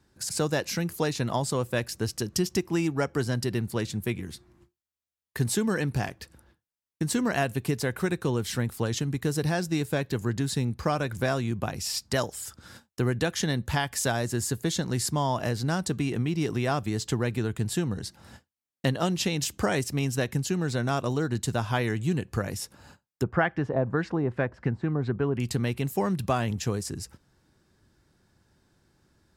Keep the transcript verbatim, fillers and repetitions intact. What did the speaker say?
so that shrinkflation also affects the statistically represented inflation figures. Consumer impact. Consumer advocates are critical of shrinkflation because it has the effect of reducing product value by stealth. The reduction in pack size is sufficiently small as not to be immediately obvious to regular consumers. An unchanged price means that consumers are not alerted to the higher unit price. The practice adversely affects consumers' ability to make informed buying choices.